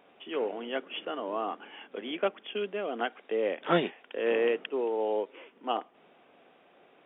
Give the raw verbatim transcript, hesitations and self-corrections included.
詩を翻訳したのは理学中ではなくて、はい、えーっとまあ